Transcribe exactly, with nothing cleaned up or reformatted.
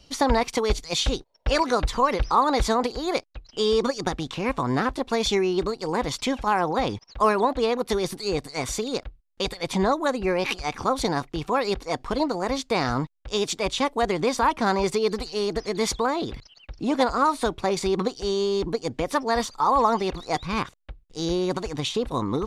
some next to its sheep. It'll go toward it on its own to eat it. Uh, but be careful not to place your uh, lettuce too far away, or it won't be able to uh, uh, see it. It, uh, to know whether you're uh, close enough before uh, putting the lettuce down, uh, check whether this icon is uh, uh, displayed. You can also place uh, uh, bits of lettuce all along the uh, path. Uh, the, the sheep will move